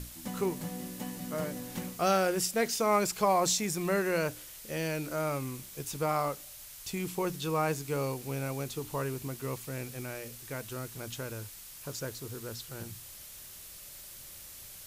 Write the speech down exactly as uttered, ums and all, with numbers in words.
Cool. All right. Uh, this next song is called She's a Murderer, and um, it's about two fourth of Julys ago when I went to a party with my girlfriend and I got drunk and I tried to have sex with her best friend.